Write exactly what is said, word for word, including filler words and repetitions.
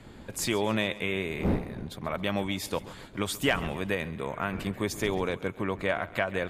e insomma l'abbiamo visto, lo stiamo vedendo anche in queste ore per quello che accade al